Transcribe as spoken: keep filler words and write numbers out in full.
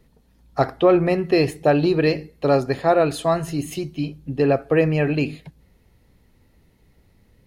Actualmente está libre tras dejar al Swansea City de la Premier League.